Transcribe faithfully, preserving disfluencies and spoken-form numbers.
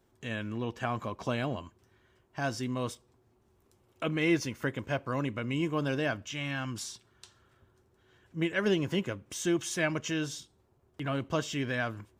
in a little town called Cle Elum has the most amazing freaking pepperoni. But I mean, you go in there, they have jams. I mean, everything you think of, soups, sandwiches, you know, plus you, they have